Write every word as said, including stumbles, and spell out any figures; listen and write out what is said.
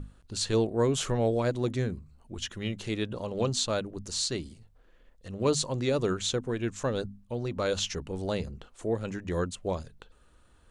This hill rose from a wide lagoon, which communicated on one side with the sea, and was on the other separated from it only by a strip of land, four hundred yards wide.